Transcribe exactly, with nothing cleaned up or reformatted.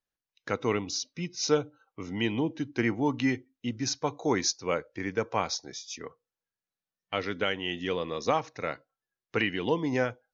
которым спится в минуты тревоги и беспокойства перед опасностью. Ожидание дела на завтра привело меня